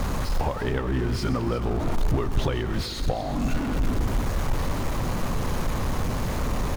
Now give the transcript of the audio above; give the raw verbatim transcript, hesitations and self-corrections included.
are areas in a level where players spawn.